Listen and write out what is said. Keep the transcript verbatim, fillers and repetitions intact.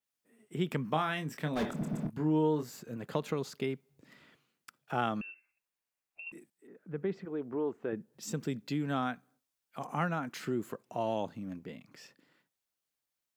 he combines kind of like rules and the cultural scape. Um, they're basically rules that simply do not, are not true for all human beings.